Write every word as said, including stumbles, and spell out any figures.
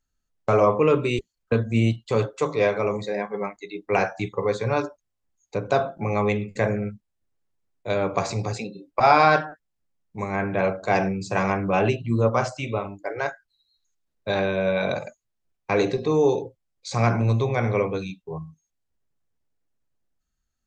Kalau aku lebih lebih cocok ya kalau misalnya memang jadi pelatih profesional tetap mengawinkan eh, passing-passing cepat, mengandalkan serangan balik juga pasti Bang karena eh, hal itu tuh sangat menguntungkan kalau bagiku.